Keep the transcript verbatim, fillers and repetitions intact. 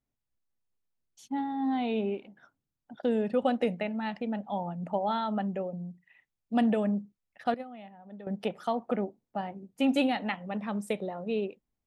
ใช่ คือทุกคนตื่นเต้นมากที่มันออน เพราะว่ามันโดน มันโดน เขาเรียกว่าไงคะ มันโดนเก็บเข้ากรุไป จริง ๆ อะหนังมันทำเสร็จแล้วพี่